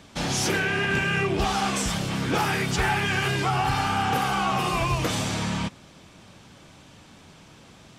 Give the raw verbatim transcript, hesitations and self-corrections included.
She walks like an